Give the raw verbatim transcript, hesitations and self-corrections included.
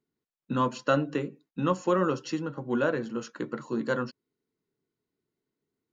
No obstante, no fueron los chismes populares los que perjudicaron su carrera.